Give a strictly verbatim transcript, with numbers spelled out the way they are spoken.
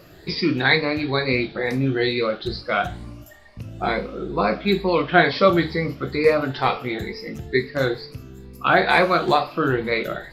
To nine ninety-one A brand new radio I just got. Uh, a lot of people are trying to show me things, but they haven't taught me anything because I, I went a lot further than they are.